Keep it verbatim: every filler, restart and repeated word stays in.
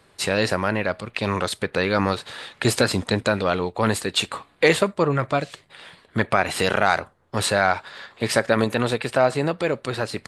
sea de esa manera porque no respeta, digamos, que estás intentando algo con este chico. Eso por una parte me parece raro. O sea, exactamente no sé qué estaba haciendo, pero pues así